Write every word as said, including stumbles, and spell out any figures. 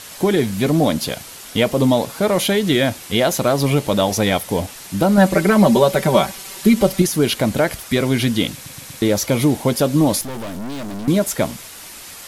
Коля в Вермонте. Я подумал, хорошая идея, я сразу же подал заявку. Данная программа была такова. Ты подписываешь контракт в первый же день. Я скажу хоть одно слово не на немецком,